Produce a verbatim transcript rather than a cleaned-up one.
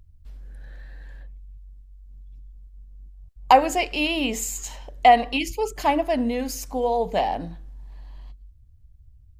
I was at East, and East was kind of a new school then.